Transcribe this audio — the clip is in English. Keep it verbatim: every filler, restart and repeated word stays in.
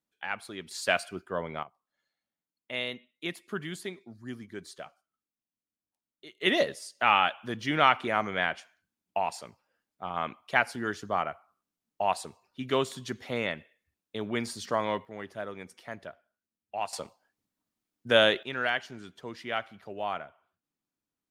absolutely obsessed with growing up. And it's producing really good stuff. It, it is. Uh, the Jun Akiyama match, awesome. Um, Katsuyori Shibata, awesome. He goes to Japan and wins the strong openweight title against Kenta. Awesome. The interactions with Toshiaki Kawada,